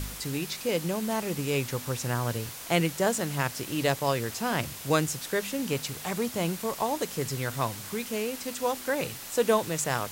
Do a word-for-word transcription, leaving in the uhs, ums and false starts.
to each kid, no matter the age or personality. And it doesn't have to eat up all your time. One subscription gets you everything for all the kids in your home, pre-K to twelfth grade. So don't miss out